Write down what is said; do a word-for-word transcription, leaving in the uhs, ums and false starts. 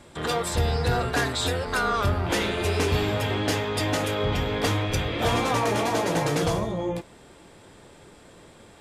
No single action on me.